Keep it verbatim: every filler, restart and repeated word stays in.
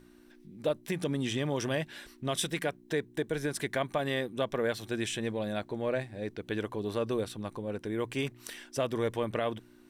Týmto my nič nemôžeme. No a čo týka tej, tej prezidentskej kampane, za prvé, ja som vtedy ešte nebol ani na komore, hej, to je päť rokov dozadu, ja som na komore tri roky. Za druhé, poviem pravdu,